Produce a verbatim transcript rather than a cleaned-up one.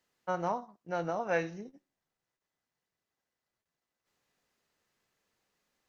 Non, non, non, non, vas-y.